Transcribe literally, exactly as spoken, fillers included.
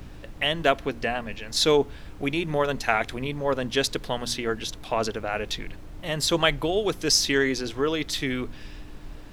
end up with damage. And so we need more than tact. We need more than just diplomacy or just a positive attitude. And so my goal with this series is really to